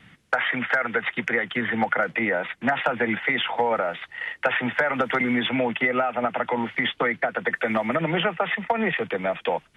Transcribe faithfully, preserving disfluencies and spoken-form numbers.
τα συμφέροντα της Κυπριακής Δημοκρατίας, μιας αδελφής χώρας, τα συμφέροντα του ελληνισμού και η Ελλάδα να παρακολουθεί στοικά τα τεκτενόμενα, νομίζω ότι θα συμφωνήσετε με αυτό.